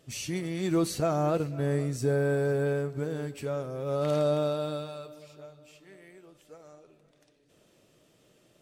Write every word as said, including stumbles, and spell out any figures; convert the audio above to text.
شیر و سر نیزه بکف، شمشیر و سر